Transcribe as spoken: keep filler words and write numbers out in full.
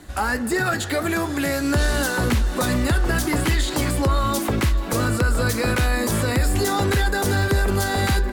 А девочка влюблена, понятно без лишних слов. Глаза загораются, если он рядом, наверное,